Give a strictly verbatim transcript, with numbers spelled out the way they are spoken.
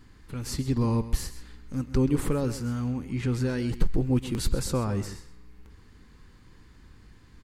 Francide Lopes, Antônio Frazão e José Ayrton por motivos pessoais.